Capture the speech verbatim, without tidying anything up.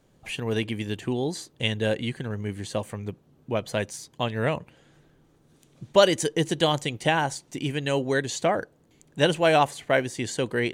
option where they give you the tools, and uh, you can remove yourself from the websites on your own. But it's a, it's a daunting task to even know where to start. That is why Office Privacy is so great.